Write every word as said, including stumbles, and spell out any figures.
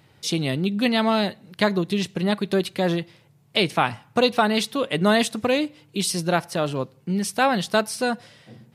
решения. Никога няма как да отидеш при някой и той ти каже: ей, това е, прави това нещо, едно нещо прави и ще си здрав цял живот. Не става, нещата са